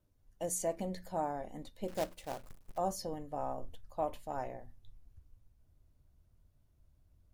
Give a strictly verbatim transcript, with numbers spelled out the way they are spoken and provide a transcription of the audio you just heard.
A second car and pickup truck, also involved, caught fire.